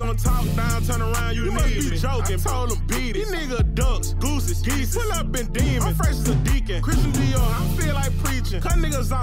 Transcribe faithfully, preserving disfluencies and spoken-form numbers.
Gonna talk down, turn around, you, you must be joking. I told him beat it. These niggas ducks, gooses, geese. Pull up in demons. I'm fresh as a deacon. Christian Dior, I feel like preaching. Cut niggas off.